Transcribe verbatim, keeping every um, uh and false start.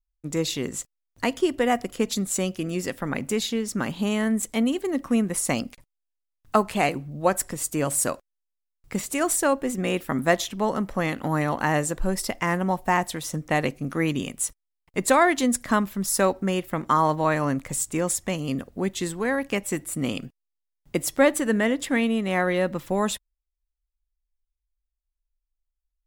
Dishes. I keep it at the kitchen sink and use it for my dishes, my hands, and even to clean the sink. Okay, what's Castile soap? Castile soap is made from vegetable and plant oil as opposed to animal fats or synthetic ingredients. Its origins come from soap made from olive oil in Castile, Spain, which is where it gets its name. It spread to the Mediterranean area before